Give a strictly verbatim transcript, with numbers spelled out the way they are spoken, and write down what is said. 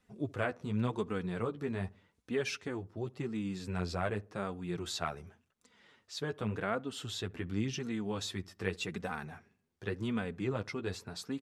u pratnji mnogobrojne rodbine pješke uputili iz Nazareta u Jerusalim. Svetom gradu su se približili u osvit trećeg dana. Pred njima je bila čudesna slika